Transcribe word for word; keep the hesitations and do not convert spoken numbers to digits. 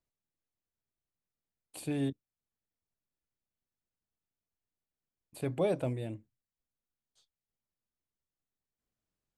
Sí, se puede también.